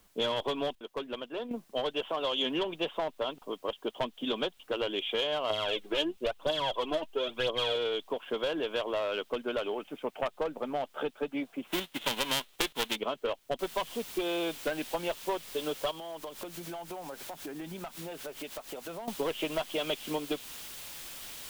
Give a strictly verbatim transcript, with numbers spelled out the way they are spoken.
Et on remonte le col de la Madeleine, on redescend, alors il y a une longue descente, hein, presque trente kilomètres jusqu'à la Léchère, à Aiguebelle, et après on remonte vers euh, Courchevel et vers la, le col de la Laure. Ce sont trois cols vraiment très très difficiles qui sont vraiment faits pour des grimpeurs. On peut penser que dans les premières fautes, et notamment dans le col du Glandon, moi je pense que Lenny Martinez va essayer de partir devant pour essayer de marquer un maximum de